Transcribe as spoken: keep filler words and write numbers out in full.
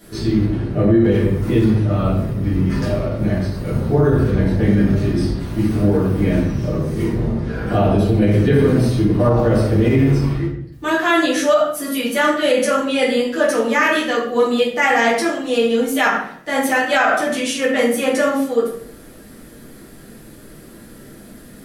See, a rebate in uh, the uh, next uh, quarter. The next payment is before the end of April. Uh, this will make a difference to hard-pressed Canadians. Mark Carney 说，此举将对正面临各种压力的国民带来正面影响，但强调这只是本届政府